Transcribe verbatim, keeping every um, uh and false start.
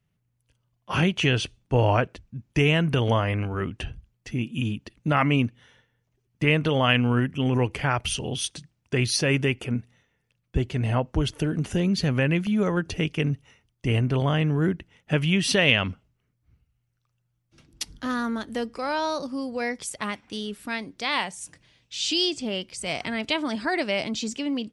I just bought dandelion root to eat. No, I mean, dandelion root in little capsules. They say they can they can help with certain things. Have any of you ever taken dandelion root? Have you, Sam? Um, the girl who works at the front desk, she takes it, and I've definitely heard of it, and she's given me